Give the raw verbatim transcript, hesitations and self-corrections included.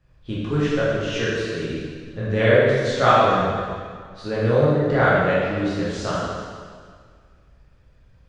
He pushed up his shirt sleeve, and there was the straw burning, so that no longer doubted that he was their son.